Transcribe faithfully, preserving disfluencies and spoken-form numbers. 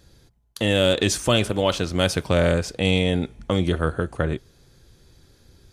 And uh, it's funny because I've been watching this masterclass, and I'm gonna give her her credit.